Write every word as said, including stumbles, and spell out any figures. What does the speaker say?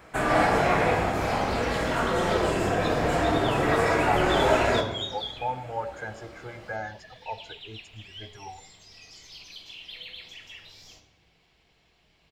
Or form more transitory bands of up to eight individuals.